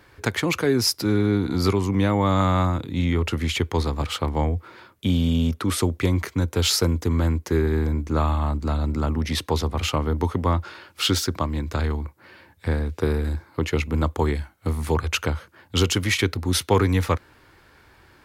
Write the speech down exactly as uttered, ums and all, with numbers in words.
Ta książka jest zrozumiała i oczywiście poza Warszawą. I tu są piękne też sentymenty dla, dla, dla ludzi spoza Warszawy, bo chyba wszyscy pamiętają te chociażby napoje w woreczkach. Rzeczywiście to był spory niefart.